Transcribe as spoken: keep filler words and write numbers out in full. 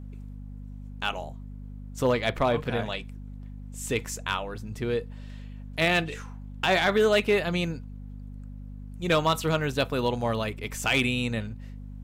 at all. So like I probably okay. put in like six hours into it, and I, I really like it. I mean, you know, Monster Hunter is definitely a little more like exciting, and